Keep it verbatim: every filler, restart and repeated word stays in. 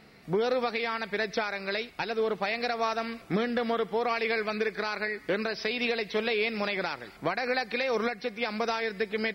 வேறு வகையான பிரச்சாரங்களை அல்லது ஒரு பயங்கரவாதம் மீண்டும் ஒரு போராளிகள் வந்திருக்கிறார்கள் என்ற செய்திகளை சொல்ல ஏன் முனைகிறார்கள்? வடகிழக்கிலே ஒரு லட்சத்தி ஐம்பதாயிரத்துக்கு மேல்